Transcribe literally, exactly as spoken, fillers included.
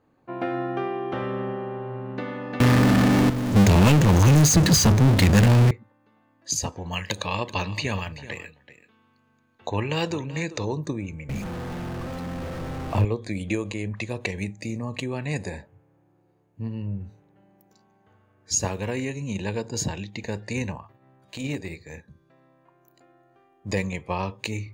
දවල් රෝහල සිට සපු ගෙදරාවේ සපු මල්ට කා පන්ති අවන්නට කොල්ලාද උන්නේ තෝන්තු වීමිනි. අලුත් වීඩියෝ ගේම් ටිකක් ඇවිත් තියනවා කිව්වා නේද? හ්ම්. සාගරයියගෙන් ඉල්ලගත්ත සල්ලි ටිකක් තියෙනවා. කීයද ඒක? දැන් එපාක්කේ